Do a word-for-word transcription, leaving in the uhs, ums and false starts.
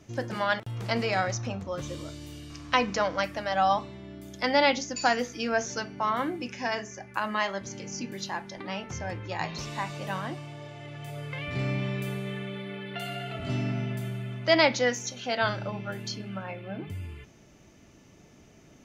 put them on, and they are as painful as they look. I don't like them at all. And then I just apply this E O S lip balm because uh, my lips get super chapped at night, so I, yeah, I just pack it on. Then I just head on over to my room.